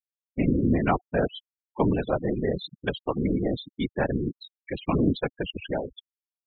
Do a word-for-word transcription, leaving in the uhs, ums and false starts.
himenòpters com les abelles, les formigues i tèrmits, que són insectes socials.